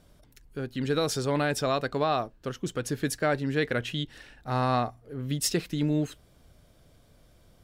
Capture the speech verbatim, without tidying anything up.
tím, že ta sezóna je celá taková trošku specifická, tím, že je kratší a víc těch týmů v